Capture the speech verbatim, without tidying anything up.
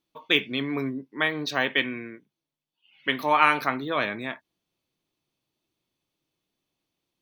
ติดนี่มึงแม่งใช้เป็นเป็นข้ออ้างครั้งที่เท่าไหร่แล้วเนี่ย